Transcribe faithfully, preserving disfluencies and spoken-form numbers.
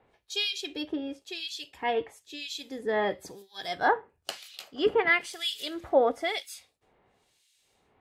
choose your bickies, choose your cakes, choose your desserts, whatever. You can actually import it